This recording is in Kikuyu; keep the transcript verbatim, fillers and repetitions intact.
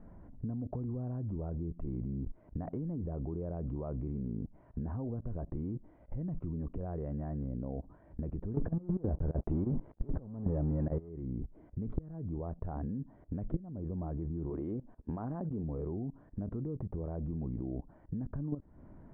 na mũkori wa rangi wa gĩtĩri na ĩna ithangũ rĩa rangi wa ngirini, na hau gatagatĩ hena kĩgunyũ kĩrarĩa nyanya ĩno, na gĩtũrĩkanĩirie gatagatĩ gĩkaumanĩrĩra mĩena ĩrĩ nĩ kĩa rangi wa tan na kĩna maitho ma gĩthiũrũrĩ ma rangi mwerũ na tũndoti twa rangi mũirũ na kanua